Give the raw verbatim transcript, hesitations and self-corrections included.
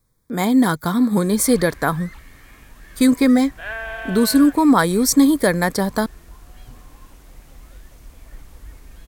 میں ناکام ہونے سے ڈرتا ہوں کیونکہ میں دوسروں کو مایوس نہیں کرنا چاہتا۔